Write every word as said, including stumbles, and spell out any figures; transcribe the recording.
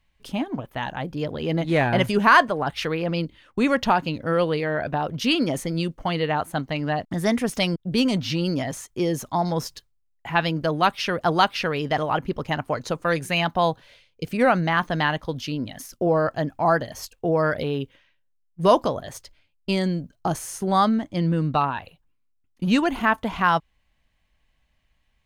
can with that, ideally. And, yeah. and if you had the luxury, I mean, we were talking earlier about genius, and you pointed out something that is interesting. Being a genius is almost having the luxury, a luxury that a lot of people can't afford. So, for example, if you're a mathematical genius or an artist or a vocalist in a slum in Mumbai, you would have to have